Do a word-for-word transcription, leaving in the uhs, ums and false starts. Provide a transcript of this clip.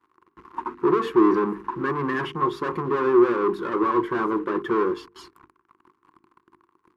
For this reason, many national secondary roads are well traveled by tourists.